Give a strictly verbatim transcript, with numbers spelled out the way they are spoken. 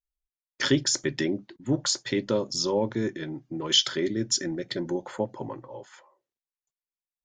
Kriegsbedingt wuchs Peter Sorge in Neustrelitz in Mecklenburg-Vorpommern auf.